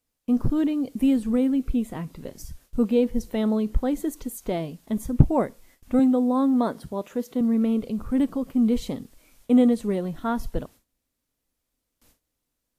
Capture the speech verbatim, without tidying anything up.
including the Israeli peace activist who gave his family places to stay and support during the long months while Tristan remained in critical condition in an Israeli hospital.